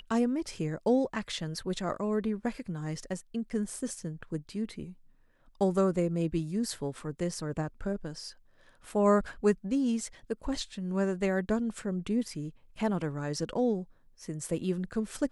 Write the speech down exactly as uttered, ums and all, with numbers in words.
I omit here all actions which are already recognized as inconsistent with duty, although they may be useful for this or that purpose, for with these the question whether they are done from duty cannot arise at all, since they even conflict